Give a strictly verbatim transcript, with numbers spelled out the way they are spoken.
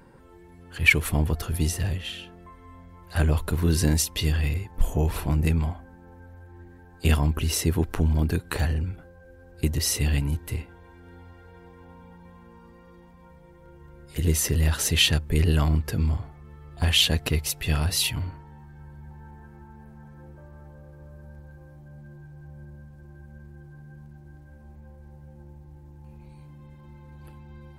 réchauffant votre visage alors que vous inspirez profondément et remplissez vos poumons de calme et de sérénité. Et laissez l'air s'échapper lentement à chaque expiration.